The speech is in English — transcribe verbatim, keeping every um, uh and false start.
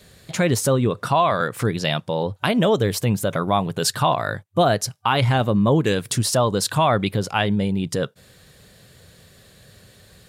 Try to sell you a car, for example, I know there's things that are wrong with this car, but I have a motive to sell this car because I may need to